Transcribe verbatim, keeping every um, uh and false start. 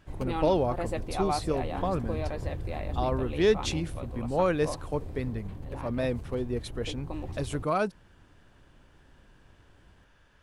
When a bulwark of a two-sealed parliament, our revered chief would be more or less caught bending, if I may employ the expression, as regards